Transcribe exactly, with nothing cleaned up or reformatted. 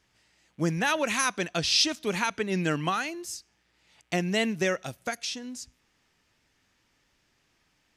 When that would happen, a shift would happen in their minds and then their affections